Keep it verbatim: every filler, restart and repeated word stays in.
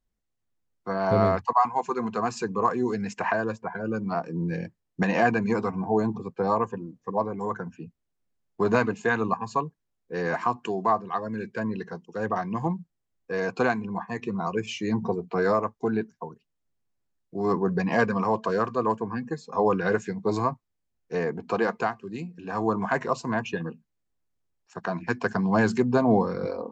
تمام. فطبعا هو فضل متمسك برأيه ان استحالة استحالة ان إن بني آدم يقدر ان هو ينقذ الطيارة في ال- في الوضع اللي هو كان فيه. وده بالفعل اللي حصل. آه، حطوا بعض العوامل التانية اللي كانت غايبة عنهم. آه، طلع ان المحاكي ما عرفش ينقذ الطيارة بكل الأحوال، و- والبني آدم اللي هو الطيار ده اللي هو توم هانكس هو اللي عرف ينقذها آه، بالطريقة بتاعته دي اللي هو المحاكي أصلا ما عرفش يعملها. فكان حتة كان مميز جدا و...